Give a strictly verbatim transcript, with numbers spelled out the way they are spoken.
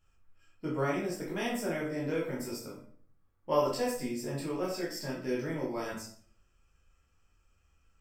The brain is the command center of the endocrine system, while the testes, and to a lesser extent the adrenal glands,